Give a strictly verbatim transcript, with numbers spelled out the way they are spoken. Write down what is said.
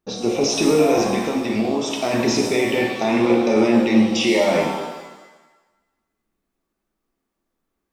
The festival has become the most anticipated annual event in Chiayi.